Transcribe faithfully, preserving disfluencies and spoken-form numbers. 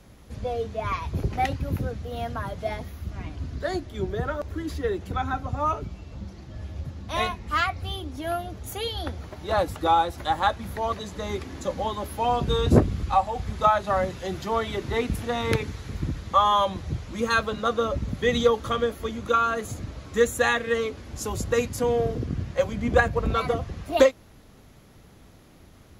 Day, Dad. Thank you for being my best friend. Thank you, man. I appreciate it. Can I have a hug? And, and happy Juneteenth. Yes, guys. A happy Father's Day to all the fathers. I hope you guys are enjoying your day today. Um, we have another video coming for you guys this Saturday, so stay tuned. And we'll be back with another big